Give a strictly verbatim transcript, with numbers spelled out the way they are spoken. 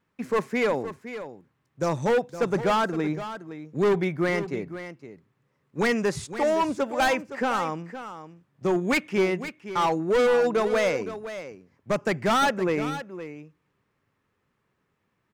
fulfilled, the hopes of the godly will be granted. When the storms of life come, the wicked are whirled away, but the godly